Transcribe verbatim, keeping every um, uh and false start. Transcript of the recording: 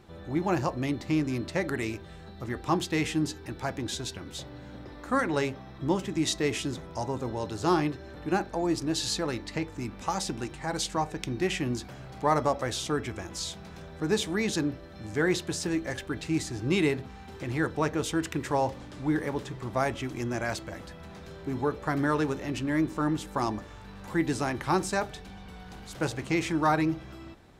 We want to help maintain the integrity of your pump stations and piping systems. Currently, most of these stations, although they're well designed, do not always necessarily take the possibly catastrophic conditions brought about by surge events. For this reason, very specific expertise is needed, and here at Blaco Surge Control, we're able to provide you in that aspect. We work primarily with engineering firms from pre-designed concept, specification writing,